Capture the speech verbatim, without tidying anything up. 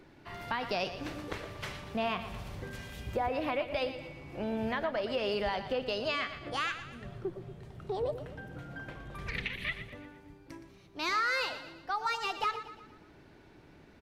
Bye chị. Nè, chơi với Harry đi. Ừ, nó có bị gì là kêu chị nha. Dạ. Mẹ ơi, con qua nhà Trâm.